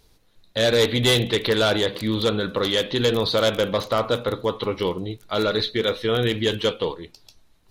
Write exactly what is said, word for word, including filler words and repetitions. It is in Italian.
Era evidente che l'aria chiusa nel proiettile non sarebbe bastata per quattro giorni alla respirazione dei viaggiatori.